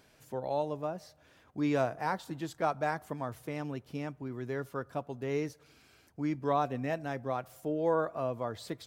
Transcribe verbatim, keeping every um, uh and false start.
for all of us. We uh, actually just got back from our family camp. We were there for a couple days. We brought, Annette and I brought four of our six